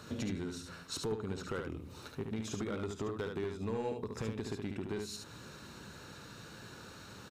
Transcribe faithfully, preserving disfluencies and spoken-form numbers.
Jesus spoke in his cradle. It needs to be understood that there is no authenticity to this